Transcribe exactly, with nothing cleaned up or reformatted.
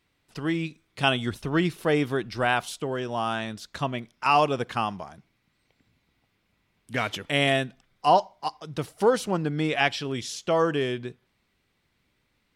three kind of your three favorite draft storylines coming out of the combine. Gotcha. And I'll, I'll, the first one to me actually started